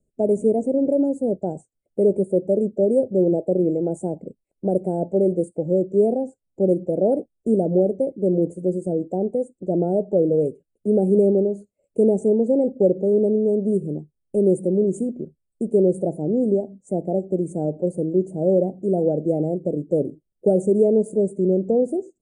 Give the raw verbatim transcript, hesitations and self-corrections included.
Pareciera ser un remanso de paz, pero que fue territorio de una terrible masacre, marcada por el despojo de tierras, por el terror y la muerte de muchos de sus habitantes, llamado Pueblo Bello. Imaginémonos que nacemos en el cuerpo de una niña indígena, en este municipio, y que nuestra familia se ha caracterizado por ser luchadora y la guardiana del territorio. ¿Cuál sería nuestro destino entonces?